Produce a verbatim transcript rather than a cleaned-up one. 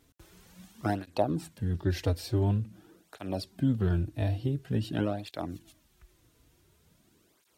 Eine Dampfbügelstation kann das Bügeln erheblich erleichtern.